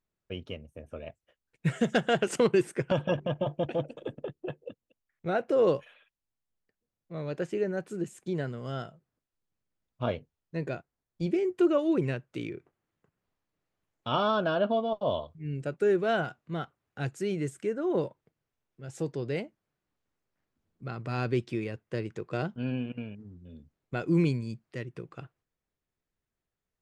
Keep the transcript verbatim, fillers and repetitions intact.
意見ですね、それ。そうですか。まあ、あと、まあ、私が夏で好きなのは、はい。なんか、イベントが多いなっていう。ああ、なるほど。うん、例えば、まあ、暑いですけど、まあ、外で、まあ、バーベキューやったりとか、うんうんうんうん。まあ、海に行ったりとか、